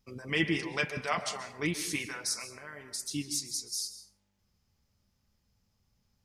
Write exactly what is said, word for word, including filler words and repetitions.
maybe Lepidopteran leaf feeders and Marius theodosius.